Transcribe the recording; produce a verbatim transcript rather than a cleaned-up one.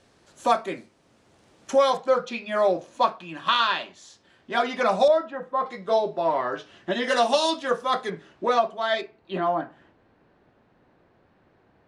fucking twelve, thirteen year old fucking highs. You know, you're going to hoard your fucking gold bars, and you're going to hold your fucking wealth weight, you know, and